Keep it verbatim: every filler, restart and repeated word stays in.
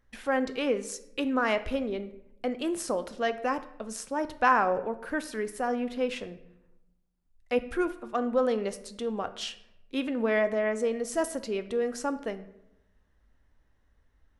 Friend is, in my opinion, an insult like that of a slight bow or cursory salutation, a proof of unwillingness to do much, even where there is a necessity of doing something.